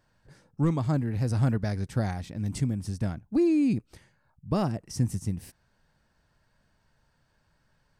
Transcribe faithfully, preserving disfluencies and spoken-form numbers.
Room one hundred has one hundred bags of trash, and then two minutes is done. Whee! But since it's in